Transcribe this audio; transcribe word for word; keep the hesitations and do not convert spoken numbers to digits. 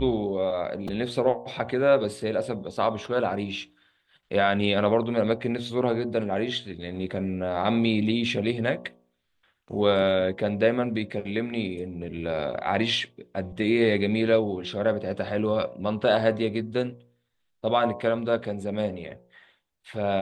آه، اللي نفسي اروحها كده، بس هي للاسف صعب شويه، العريش. يعني انا برضو من الاماكن نفسي ازورها جدا العريش، لاني كان عمي ليه شاليه هناك، وكان دايما بيكلمني ان العريش قد ايه هي جميله، والشوارع بتاعتها حلوه، منطقه هاديه جدا. طبعا الكلام ده كان زمان يعني. ف